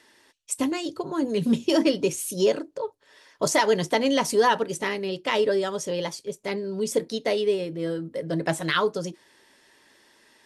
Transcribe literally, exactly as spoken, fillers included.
Están ahí como en el medio del desierto. O sea, bueno, están en la ciudad porque están en el Cairo, digamos, se ve la- están muy cerquita ahí de, de- de donde pasan autos. y